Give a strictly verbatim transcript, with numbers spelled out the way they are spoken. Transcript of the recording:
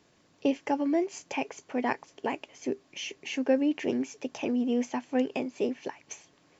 if governments tax products like su sugary drinks they can reduce suffering and save lives